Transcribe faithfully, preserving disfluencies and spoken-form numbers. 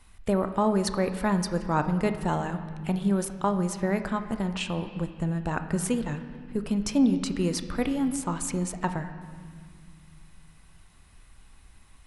They were always great friends with Robin Goodfellow, and he was always very confidential with them about Gazeta, who continued to be as pretty and saucy as ever.